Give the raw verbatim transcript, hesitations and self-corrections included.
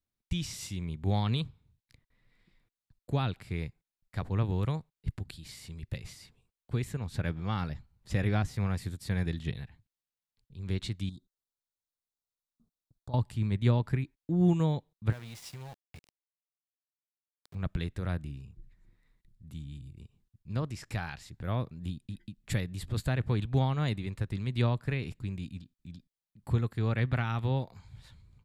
tantissimi buoni, qualche capolavoro e pochissimi pessimi. Questo non sarebbe male se arrivassimo a una situazione del genere. Invece di pochi mediocri, uno bravissimo e una pletora di, di no di scarsi, però di, cioè di spostare poi il buono è diventato il mediocre e quindi il, il, quello che ora è bravo